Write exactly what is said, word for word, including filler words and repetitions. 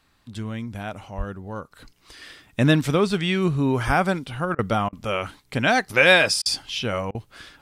doing that hard work. And then for those of you who haven't heard about the Connect This show,